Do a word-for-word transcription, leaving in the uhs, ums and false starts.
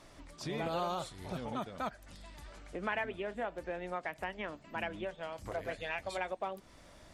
Sí, ah, sí, qué bonito. Es maravilloso, Pepe Domingo Castaño, maravilloso, pues, profesional como la copa